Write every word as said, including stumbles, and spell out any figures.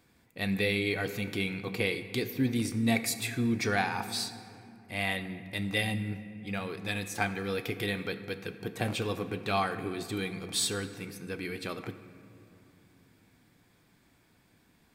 and they are thinking, okay, get through these next two drafts, and and then, you know, then it's time to really kick it in. But but the potential of a Bedard who is doing absurd things in the W H L, the